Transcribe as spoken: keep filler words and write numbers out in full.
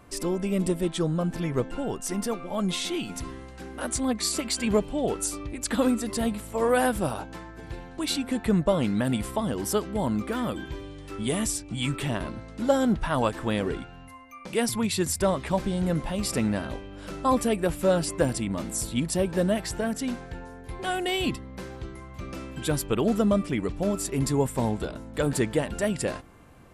all the individual monthly reports into one sheet. That's like sixty reports. It's going to take forever. Wish you could combine many files at one go. Yes, you can. Learn Power Query. Guess we should start copying and pasting now. I'll take the first thirty months, you take the next thirty? No need. Just put all the monthly reports into a folder. Go to Get Data